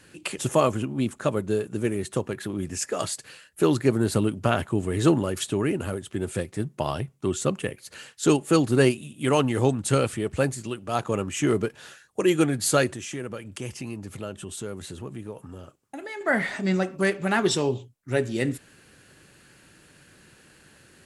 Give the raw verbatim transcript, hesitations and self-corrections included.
So far as we've covered the, the various topics that we discussed, Phil's given us a look back over his own life story and how it's been affected by those subjects. So, Phil, today you're on your home turf here, plenty to look back on, I'm sure, but what are you going to decide to share about getting into financial services? What have you got on that? I remember, I mean, like when I was already in